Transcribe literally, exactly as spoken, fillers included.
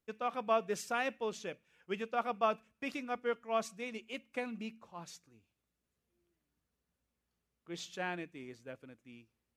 you talk about discipleship, when you talk about picking up your cross daily, it can be costly. Christianity is definitely